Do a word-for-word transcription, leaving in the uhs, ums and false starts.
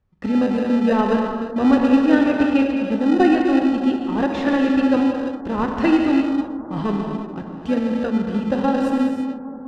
अग्रिमदिनं यावत् मम रेल्यानटिकेट् विलम्बयतु इति आरक्षणलिपिकं प्रार्थयितुम् अहम् अत्यन्तं भीतः अस्मि।